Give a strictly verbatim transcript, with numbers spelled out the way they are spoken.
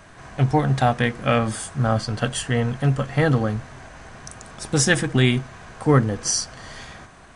important topic of mouse and touchscreen input handling, specifically coordinates.